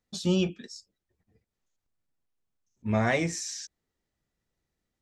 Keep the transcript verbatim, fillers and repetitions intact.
simples. Mas